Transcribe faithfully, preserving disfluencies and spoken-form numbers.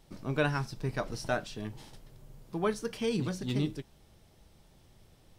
I'm gonna have to pick up the statue. But where's the key? Where's the you key? Need the